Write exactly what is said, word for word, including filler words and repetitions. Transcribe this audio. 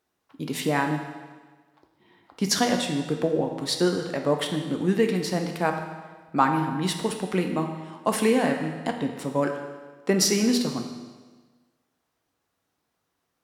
i det fjerne. De treogtyve beboere på stedet er voksne med udviklingshandicap, mange har misbrugsproblemer, og flere af dem er dømt for vold. Den seneste hånd